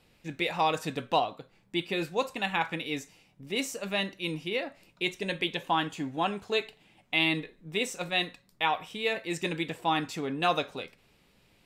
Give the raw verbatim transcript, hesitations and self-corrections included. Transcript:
is a bit harder to debug, because what's going to happen is this event in here, it's going to be defined to one click, and this event out here is going to be defined to another click.